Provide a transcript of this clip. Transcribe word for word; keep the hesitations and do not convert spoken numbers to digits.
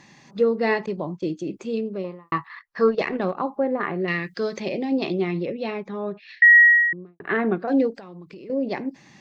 Yoga thì bọn chị chỉ thiên về là thư giãn đầu óc với lại là cơ thể nó nhẹ nhàng, dẻo dai thôi. Ai mà có nhu cầu mà, kiểu, giảm